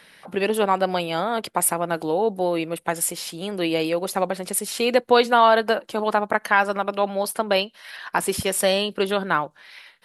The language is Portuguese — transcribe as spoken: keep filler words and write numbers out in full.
o primeiro Jornal da Manhã, que passava na Globo, e meus pais assistindo, e aí eu gostava bastante de assistir, e depois, na hora da- que eu voltava pra casa, na hora do almoço também, assistia sempre o jornal.